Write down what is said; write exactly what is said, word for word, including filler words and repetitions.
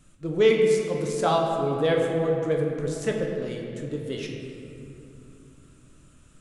The Whigs of the South were therefore driven precipitately to division.